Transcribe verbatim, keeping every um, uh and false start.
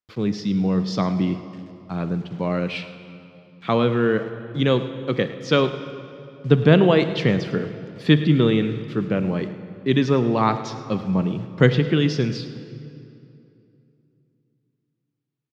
definitely see more of Sambi uh, than Tavares. However, you know, okay, so the Ben White transfer, fifty million dollars for Ben White. It is a lot of money, particularly since